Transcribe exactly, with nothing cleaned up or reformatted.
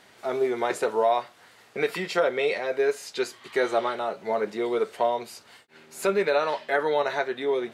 I'm leaving my stuff raw. In the future I may add this just because I might not want to deal with the problems. Something that I don't ever want to have to deal with